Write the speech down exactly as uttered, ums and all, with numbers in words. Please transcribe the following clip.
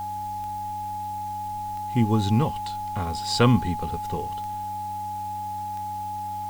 He was not, as some people have thought.